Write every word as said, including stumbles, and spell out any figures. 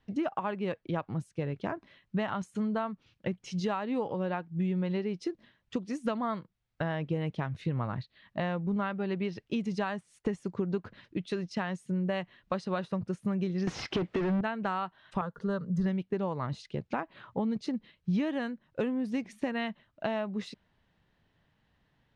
ciddi Ar-Ge yapması gereken ve aslında e, ticari olarak büyümeleri için çok ciddi zaman e, gereken firmalar. E, bunlar böyle bir e-ticaret sitesi kurduk, üç yıl içerisinde başa baş noktasına geliriz şirketlerinden daha farklı dinamikleri olan şirketler. Onun için yarın önümüzdeki sene e, bu